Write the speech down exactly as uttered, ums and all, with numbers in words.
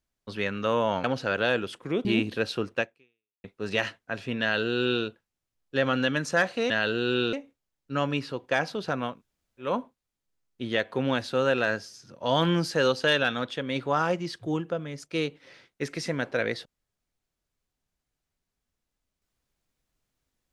viendo, vamos a ver la de los Cruz, y resulta que, pues ya, al final le mandé mensaje, al final no me hizo caso, o sea, no, lo, y ya como eso de las once, doce de la noche me dijo, ay, discúlpame, es que, es que se me atravesó